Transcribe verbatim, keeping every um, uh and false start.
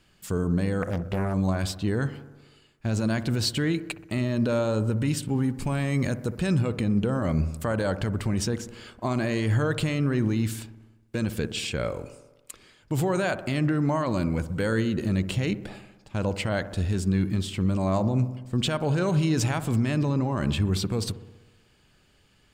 for mayor of Durham last year. Has an activist streak, and uh, the Beast will be playing at the Pinhook in Durham Friday, October twenty-sixth on a hurricane relief benefit show. Before that, Andrew Marlin with Buried in a Cape, title track to his new instrumental album. From Chapel Hill, he is half of Mandolin Orange, who were supposed to